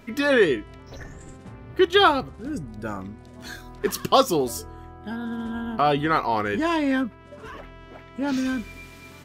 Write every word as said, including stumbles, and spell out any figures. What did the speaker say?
You did it! Good job! This is dumb. It's puzzles. Uh, you're not on it. Yeah, I am. Yeah, man.